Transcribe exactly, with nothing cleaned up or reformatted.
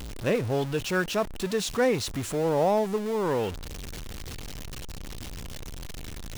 They hold the church up to disgrace before all the world.